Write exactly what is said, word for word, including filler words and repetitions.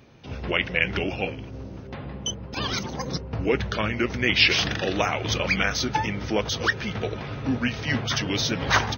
White man go home. What kind of nation allows a massive influx of people who refuse to assimilate?